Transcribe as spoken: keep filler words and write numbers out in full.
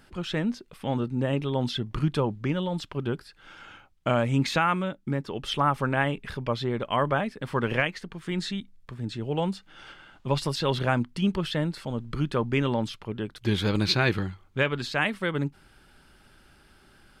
procent van het Nederlandse bruto binnenlands product uh, hing samen met de op slavernij gebaseerde arbeid. En voor de rijkste provincie, provincie Holland, was dat zelfs ruim tien procent van het bruto binnenlands product. Dus we hebben een cijfer. We hebben de cijfer, we hebben een...